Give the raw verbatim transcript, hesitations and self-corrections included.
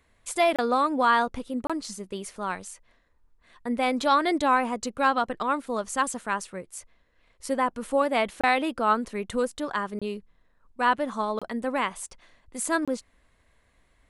Stayed a long while picking bunches of these flowers. And then John and Dara had to grab up an armful of sassafras roots, so that before they had fairly gone through Toadstool Avenue, Rabbit Hollow and the rest, the sun was